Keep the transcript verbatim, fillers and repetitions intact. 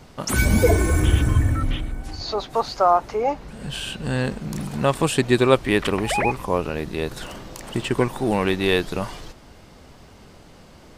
Sono spostati? Eh, no, forse dietro la pietra ho visto qualcosa lì dietro. Lì c'è qualcuno lì dietro.